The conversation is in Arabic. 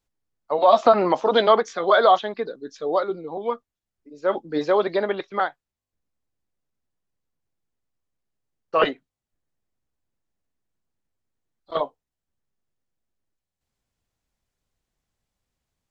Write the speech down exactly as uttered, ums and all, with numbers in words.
هو اصلا المفروض ان هو بيتسوق له، عشان كده بيتسوق له ان هو بيزود, بيزود الجانب الاجتماعي. طيب. اه.